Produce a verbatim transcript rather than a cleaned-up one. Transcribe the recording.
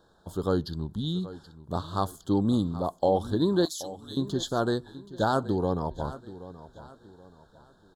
آفریقای جنوبی و هفتمین و آخرین رئیس جمهور این کشور در دوران آپارتاید.